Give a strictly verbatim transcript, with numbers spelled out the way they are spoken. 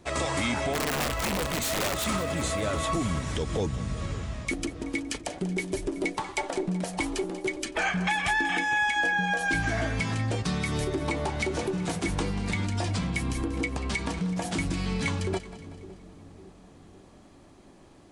Y por Martín Noticias y Noticias punto com.